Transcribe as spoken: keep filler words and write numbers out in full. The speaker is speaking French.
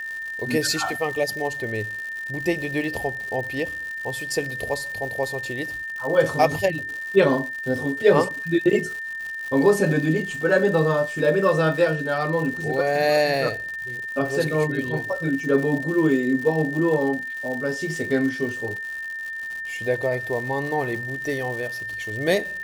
Ok, si je te fais un classement, je te mets bouteille de deux litres en, en pire. Ensuite, celle de trente-trois centilitres. Ah ouais, après, pire, hein. Je la trouve pire. Hein, de deux litres. En gros, celle de deux litres, tu peux la mettre dans un, tu la mets dans un verre généralement. Du coup, c'est ouais. pas. Alors que celle dans le trente-trois, tu la bois au goulot et boire au goulot en, en plastique, c'est quand même chaud, je trouve. Je suis d'accord avec toi. Maintenant, les bouteilles en verre, c'est quelque chose. Mais